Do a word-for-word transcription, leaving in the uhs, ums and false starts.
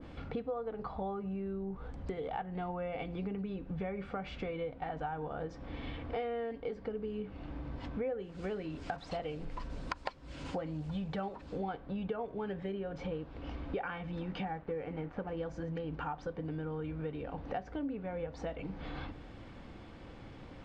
People are gonna call you out of nowhere, and you're gonna be very frustrated, as I was, and it's gonna be really, really upsetting when you don't want you don't want to videotape your I M V U character and then somebody else's name pops up in the middle of your video. That's gonna be very upsetting.